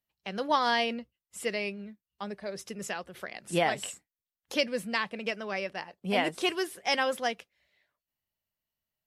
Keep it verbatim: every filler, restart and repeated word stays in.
and the wine sitting on the coast in the south of France. Yes. Like, kid was not going to get in the way of that. Yes. And the kid was, and I was like,